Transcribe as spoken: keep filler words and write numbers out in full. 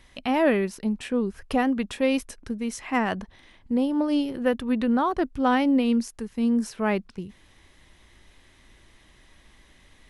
Errors, in truth, can be traced to this head, namely that we do not apply names to things rightly.